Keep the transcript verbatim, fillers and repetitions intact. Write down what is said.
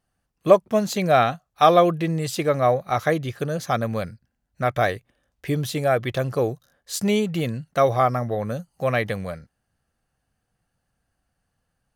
लक्ष्मण सिंहआ अलाउद्दीननि सिगाङाव आखाय दिखोनो सानोमोन, नाथाय भीमसिंहआ बिथांखौ स्नि दिन दावहा नांबावनो गनायदोंमोन।